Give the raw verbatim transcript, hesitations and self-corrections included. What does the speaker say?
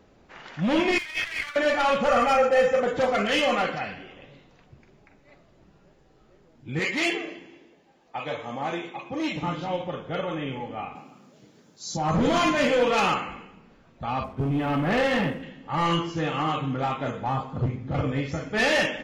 मुन्नी होने का अवसर हमारे देश के बच्चों का नहीं होना चाहिए। लेकिन अगर हमारी अपनी भाषाओं पर गर्व नहीं होगा, स्वाभिमान नहीं होगा, तो आप दुनिया में आंख से आंख मिलाकर बात कभी कर नहीं सकते।